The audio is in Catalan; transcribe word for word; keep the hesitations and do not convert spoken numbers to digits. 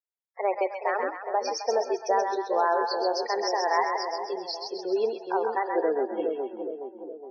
En aquest camp va sistematitzar els rituals i els cants sagrats, instituint el cant gregori.